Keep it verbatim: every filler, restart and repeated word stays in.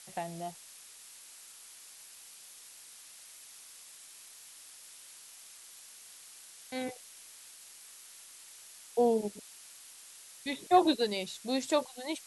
Efendi. Hı. O! Bu iş çok uzun iş. Bu iş çok uzun iş.